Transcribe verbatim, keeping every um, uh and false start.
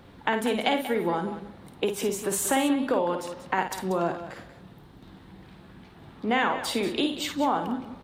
and in everyone it is the same God at work. Now to each one